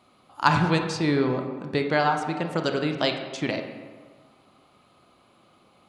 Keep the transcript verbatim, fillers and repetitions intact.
I went to Big Bear last weekend for literally like two days.